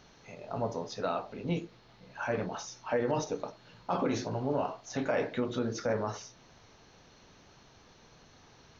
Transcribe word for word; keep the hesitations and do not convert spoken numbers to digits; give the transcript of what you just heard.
えー、Amazon セラーアプリに入れます。入れますというか、アプリそのものは世界共通で使えます。